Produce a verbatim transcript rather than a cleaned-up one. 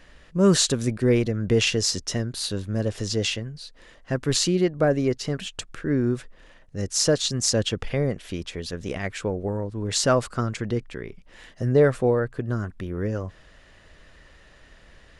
Most of the great ambitious attempts of metaphysicians have proceeded by the attempt to prove that such and such apparent features of the actual world were self-contradictory, and therefore could not be real.